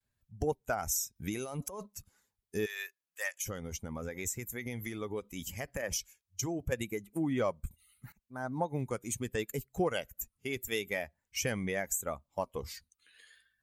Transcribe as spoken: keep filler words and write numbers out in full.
Bottas villantott, de sajnos nem az egész hétvégén villogott, így hetes, Joe pedig egy újabb, már magunkat ismételjük, egy korrekt hétvége, semmi extra, hatos.